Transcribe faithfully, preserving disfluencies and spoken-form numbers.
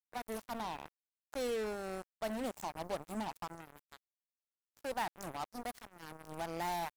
วันนี้ค่ะหมอคือวันนี้หนูขอมาบ่นให้หมอฟังหน่อยนะคะคือแบบหนูว่าเพิ่งไปทำงานวันนี้วันแรก